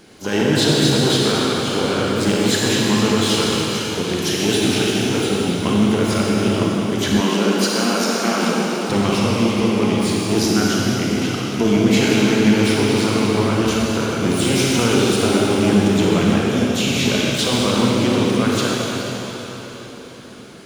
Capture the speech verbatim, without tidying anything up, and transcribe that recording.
Zdajemy sobie z tego sprawę, że zjawisko się może rozszerzyć do tych trzydziestu sześciu procent administracyjnego. Być może skala zakazu w Tomaszowie i w okolicy jest znacznie większa. Boimy się, że będzie doszło do zablokowania szpitala. Więc już wczoraj zostały podjęte działania i dzisiaj są warunki do otwarcia